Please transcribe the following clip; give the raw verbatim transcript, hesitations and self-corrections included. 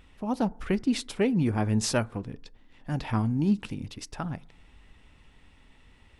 What a pretty string you have encircled it, and how neatly it is tied.